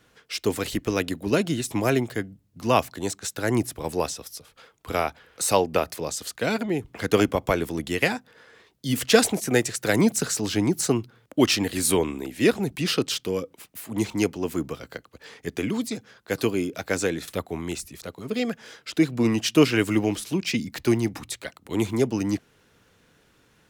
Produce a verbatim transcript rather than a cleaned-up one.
что в архипелаге ГУЛАГе есть маленькая главка, несколько страниц про власовцев, про солдат власовской армии, которые попали в лагеря. И, в частности, на этих страницах Солженицын очень резонно и верно пишет, что у них не было выбора. Как бы. Это люди, которые оказались в таком месте и в такое время, что их бы уничтожили в любом случае и кто-нибудь. Как бы. У них не было ни...